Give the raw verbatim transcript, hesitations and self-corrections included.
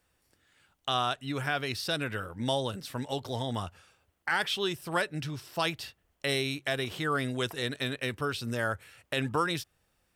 Uh, you have a Senator, Mullins from Oklahoma, actually threatened to fight a at a hearing with an, an, a person there, and Bernie's